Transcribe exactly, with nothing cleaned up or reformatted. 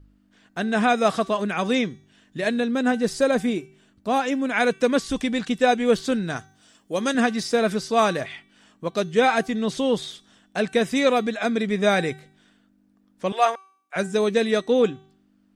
أن هذا خطأ عظيم، لأن المنهج السلفي قائم على التمسك بالكتاب والسنة ومنهج السلف الصالح، وقد جاءت النصوص الكثيرة بالأمر بذلك. فالله عز وجل يقول: